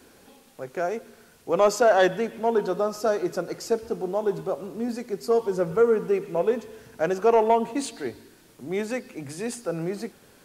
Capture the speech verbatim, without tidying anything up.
Okay? When I say a deep knowledge, I don't say it's an acceptable knowledge, but music itself is a very deep knowledge, and it's got a long history. Music exists, and music